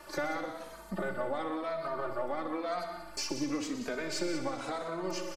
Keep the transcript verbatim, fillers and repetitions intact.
renovarla, no renovarla, subir los intereses, bajarlos.